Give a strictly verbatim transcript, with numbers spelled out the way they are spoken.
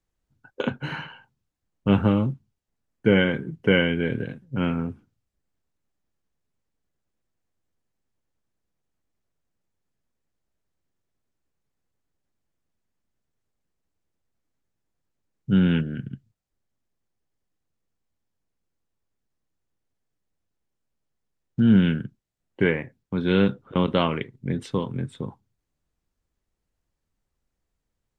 嗯哼，对对对对，嗯嗯嗯，对，我觉得很有道理，没错没错。